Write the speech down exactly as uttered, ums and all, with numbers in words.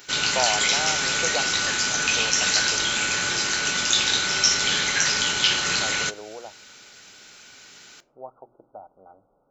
ก่อนหน้านี้ก็ยังเห็นมันโดนปกติใครจะไปรู้ล่ะว่าเขาคิดแบบนั้น